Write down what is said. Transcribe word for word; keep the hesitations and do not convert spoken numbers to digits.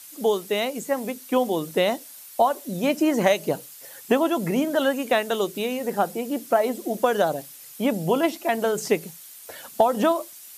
बोलते हैं, इसे हम विक क्यों बोलते हैं और ये चीज़ है क्या। देखो जो ग्रीन कलर की कैंडल होती है ये दिखाती है कि प्राइस ऊपर जा रहा है, ये बुलिश कैंडल स्टिक है। और जो